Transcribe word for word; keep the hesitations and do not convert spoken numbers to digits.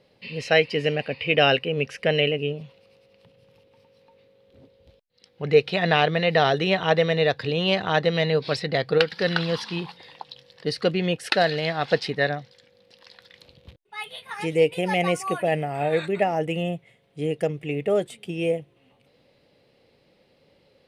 ये सारी चीज़ें मैं इकट्ठी डाल के मिक्स करने लगी हूँ। वो देखिए अनार मैंने डाल दिए हैं, आधे मैंने रख लिए हैं, आधे मैंने ऊपर से डेकोरेट करनी है उसकी, तो इसको भी मिक्स कर लें आप अच्छी तरह। ये देखिए मैंने इसके ऊपर अनार भी डाल दिए हैं, ये कंप्लीट हो चुकी है।